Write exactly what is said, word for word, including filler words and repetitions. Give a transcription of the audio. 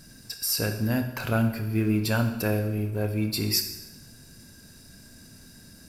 Sed ne trankviliĝante li leviĝis.